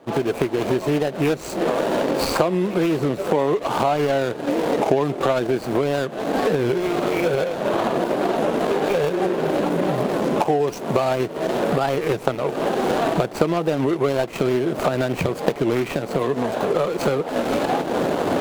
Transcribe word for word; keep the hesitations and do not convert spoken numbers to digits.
To the figures, you see that yes, some reasons for higher corn prices were uh, uh, caused by by ethanol, but some of them were actually financial speculations, or uh, so.